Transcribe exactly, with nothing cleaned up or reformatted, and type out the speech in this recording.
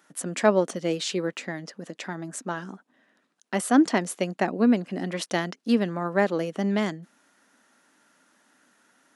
"Had some trouble today," she returned with a charming smile. "I sometimes think that women can understand even more readily than men."